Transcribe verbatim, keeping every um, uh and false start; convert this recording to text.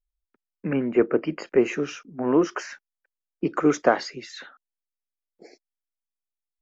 Menja petits peixos, mol·luscs i crustacis.